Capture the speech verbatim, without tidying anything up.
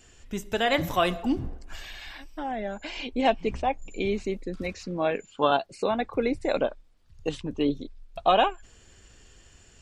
Bist bei deinen Freunden? Ah ja, ich habe dir gesagt, ich sitze das nächste Mal vor so einer Kulisse, oder das ist natürlich, oder?